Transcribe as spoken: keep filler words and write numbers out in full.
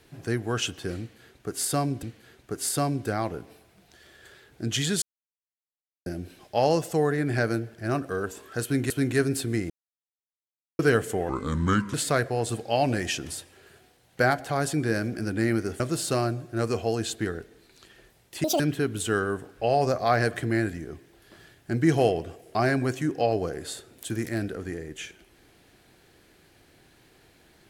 They worshipped him, but some but some doubted. And Jesus said to them, all authority in heaven and on earth has been given to me. Therefore, and make disciples of all nations, baptizing them in the name of the, of the Son and of the Holy Spirit. Teach them to observe all that I have commanded you. And behold, I am with you always to the end of the age.